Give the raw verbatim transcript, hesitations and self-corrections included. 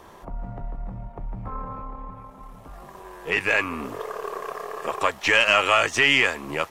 إذن فقد جاء غازيا